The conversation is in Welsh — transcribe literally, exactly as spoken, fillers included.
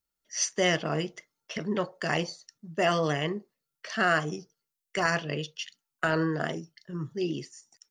steroid, cefnogaeth, felen, cau, garej, annau ymhlith.